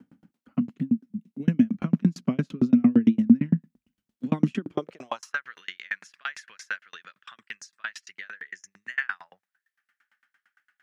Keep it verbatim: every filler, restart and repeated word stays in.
pumpkin. Wait a minute, pumpkin spice wasn't already in there? Well, I'm sure pumpkin was separately and spice was separately, but pumpkin spice together is now